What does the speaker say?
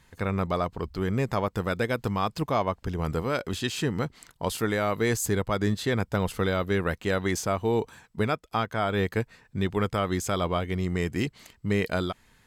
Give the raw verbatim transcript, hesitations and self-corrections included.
කරන්න බලාපොරොත්තු වෙන්නේ තවත් වැදගත් මාතෘකාවක් පිළිබඳව විශේෂයෙන්ම ඕස්ට්‍රේලියාවේ සිරපදිංචිය නැත්නම් ඕස්ට්‍රේලියාවේ රැකියා වීසා හෝ වෙනත් ආකාරයක නිපුණතා වීසා ලබා ගැනීමේදී මේ